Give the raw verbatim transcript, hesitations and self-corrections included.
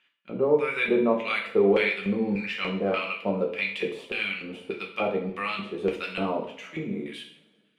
and although they did not like the way the moon shone down upon the painted stones with the budding branches of the gnarled trees,